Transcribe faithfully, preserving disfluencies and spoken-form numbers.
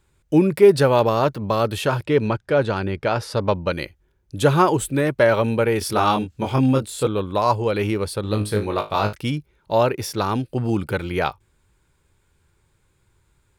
उनके जवाबात बादशाह के मक्का जाने का सबब बने, जहाँ उसने पैग़म्बर-ए इस्लाम मुहम्मद सल्लल्लाहु अलैहि वसल्लम से मुलाक़ात की और इस्लाम क़बूल कर लिया।